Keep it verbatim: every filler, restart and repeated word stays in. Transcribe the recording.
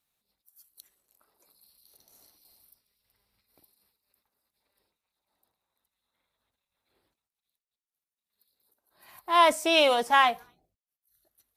Eh sì, lo sai.